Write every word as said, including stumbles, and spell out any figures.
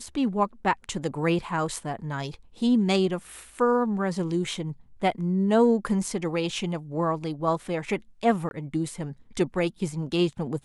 Crosby walked back to the great house that night, he made a firm resolution that no consideration of worldly welfare should ever induce him to break his engagement with